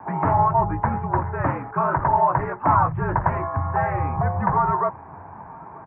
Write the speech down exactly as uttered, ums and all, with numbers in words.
beyond all the usual things, cause all hip-hop just ain't the same. If you're gonna rep